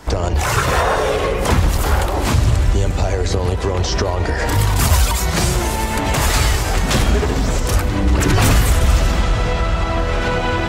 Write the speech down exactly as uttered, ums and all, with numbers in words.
Done. The Empire has only grown stronger.